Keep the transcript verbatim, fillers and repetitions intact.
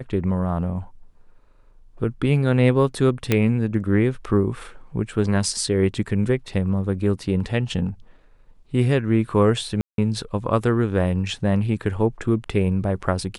suspected Morano, but being unable to obtain the degree of proof which was necessary to convict him of a guilty intention, he had recourse to means of other revenge than he could hope to obtain by prosecution.